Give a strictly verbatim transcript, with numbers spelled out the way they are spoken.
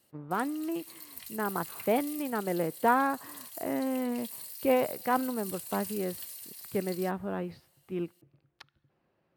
βάνει, να μαθαίνει, να μελετά ε, και κάνουμε προσπάθειες και με διάφορα στυλ